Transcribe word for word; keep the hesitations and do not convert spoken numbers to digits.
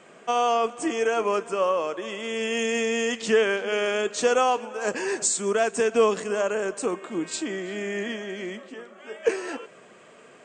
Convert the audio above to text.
تیره و تاریکه، چرا صورت دختر تو کوچیک